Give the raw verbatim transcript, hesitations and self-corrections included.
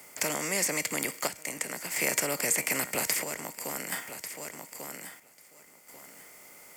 Talán mi az, amit mondjuk kattintanak a fiatalok ezeken a platformokon? platformokon?